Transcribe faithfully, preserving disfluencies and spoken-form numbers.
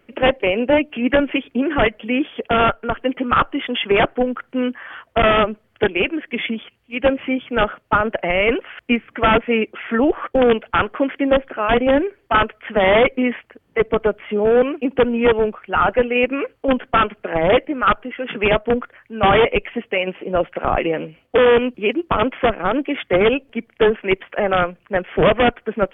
Die drei Bände gliedern sich inhaltlich äh, nach den thematischen Schwerpunkten äh, der Lebensgeschichte, gliedern sich nach Band eins, ist quasi Flucht und Ankunft in Australien, Band zwei ist Deportation, Internierung, Lagerleben und Band drei, thematischer Schwerpunkt, neue Existenz in Australien. Und jeden Band vorangestellt gibt es nebst einer, einem Vorwort, das